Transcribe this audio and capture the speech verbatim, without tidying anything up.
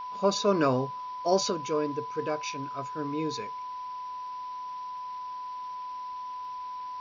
Hosono also joined the production of her music.